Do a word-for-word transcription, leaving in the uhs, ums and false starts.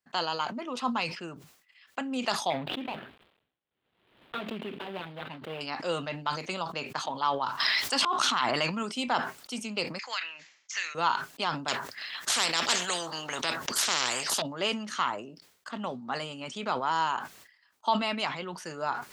แต่ละร้าน ไม่รู้ทำไม คือมันมีแต่ของที่แบบ เอาจริง ๆ อะ อย่าง อย่างของตัวเองอะ เออ เป็น marketing หลอกเด็ก แต่ของเราอะจะชอบขายอะไรก็ไม่รู้ที่แบบจริง ๆ เด็กไม่ควรซื้ออะ อย่างแบบขายน้ำอัดลม หรือแบบขายของเล่น ขายขนม อะไรอย่างเงี้ย ที่แบบว่าพ่อแม่ไม่อยากให้ลูกซื้ออะ